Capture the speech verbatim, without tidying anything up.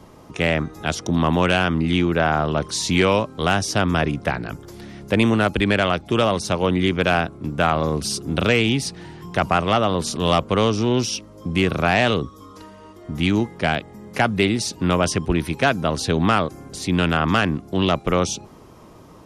que es commemora amb lliure elecció la Samaritana. Tenim una primera lectura del segon llibre dels Reis, que parla dels leprosos d'Israel. Diu que cap d'ells no va ser purificat del seu mal, sinó Naaman, un leprós